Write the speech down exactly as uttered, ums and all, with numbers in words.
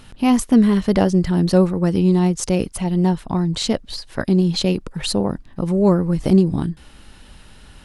He asked them half a dozen times over whether the United States had enough armed ships for any shape or sort of war with anyone.